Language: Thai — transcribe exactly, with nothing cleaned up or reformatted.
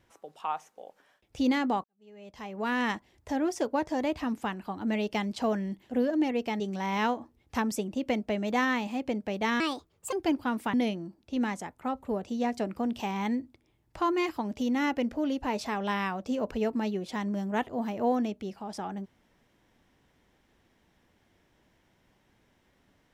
possibleทีน่าบอก วี โอ เอ ไทยว่าเธอรู้สึกว่าเธอได้ทำฝันของอเมริกันชนหรืออเมริกันหญิงแล้วทำสิ่งที่เป็นไปไม่ได้ให้เป็นไปได้ซึ่งเป็นความฝันหนึ่งที่มาจากครอบครัวที่ยากจนข้นแค้นพ่อแม่ของทีน่าเป็นผู้ลี้ภัยชาวลาวที่อพยพมาอยู่ชานเมืองรัฐโอไฮโอในปีคศหนึ่ง